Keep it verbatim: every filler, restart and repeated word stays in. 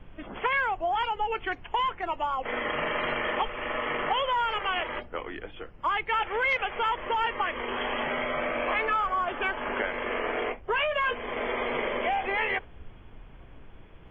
It's terrible. I don't know what you're talking about. Oh, hold on a minute. Oh, yes, sir. I got Remus outside my... Hang on, Isaac. Okay. Remus!